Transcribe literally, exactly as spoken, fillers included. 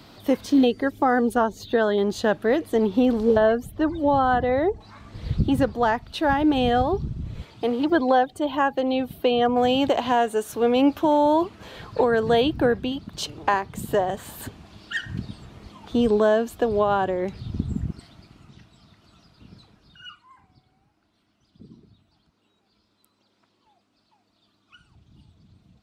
fifteen Acre Farms Australian Shepherds, and he loves the water. He's a black tri-male, and he would love to have a new family that has a swimming pool or a lake or beach access. He loves the water.